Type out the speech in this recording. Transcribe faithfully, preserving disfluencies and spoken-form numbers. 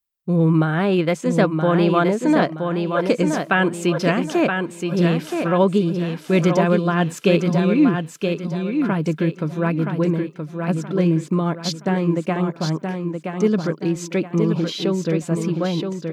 Oh my, this is oh a bonny my, one, isn't it? Bonny one, Look at his it? fancy Look jacket. His fancy hey, jacket. Froggy, hey, where did our lads get you? Our lads get you? Cried a group of ragged women as Blaise marched down the gangplank, deliberately straightening his shoulders as he went.